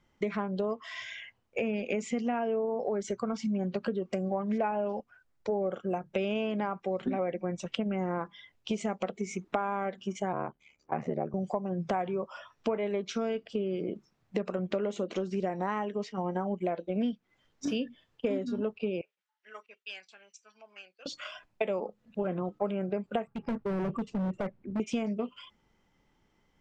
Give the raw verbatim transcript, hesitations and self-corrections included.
dejando eh, ese lado o ese conocimiento que yo tengo a un lado por la pena, por la vergüenza que me da quizá participar, quizá hacer algún comentario, por el hecho de que de pronto los otros dirán algo, se van a burlar de mí, ¿sí? Que eso es lo que, lo que pienso en estos momentos, pero bueno, poniendo en práctica todo lo que usted me está diciendo,